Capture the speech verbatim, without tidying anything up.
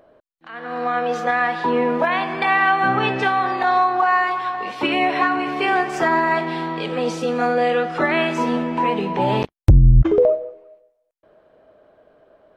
I know mommy's not here right now, and we don't know why. We fear how we feel inside. It may seem a little crazy, pretty baby.